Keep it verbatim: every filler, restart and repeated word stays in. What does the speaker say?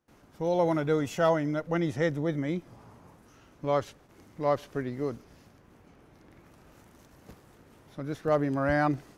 So all I want to do is show him that when his head's with me, life's, life's pretty good. So I'll just rub him around.